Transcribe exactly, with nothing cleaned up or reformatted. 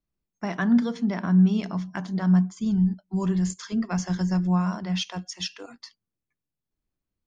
Bei Angriffen der Armee auf Ad-Damazin wurde das Trinkwasserreservoir der Stadt zerstört.